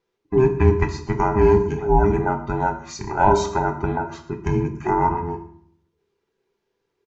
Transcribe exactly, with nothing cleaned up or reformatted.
Need näitasid aga veelgi hoolimatumaks ja oskamatuks kui Tiit Laarni.